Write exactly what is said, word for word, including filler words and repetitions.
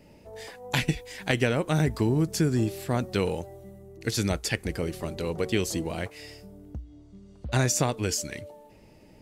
I, I get up and I go to the front door, which is not technically front door, but you'll see why. And I start listening.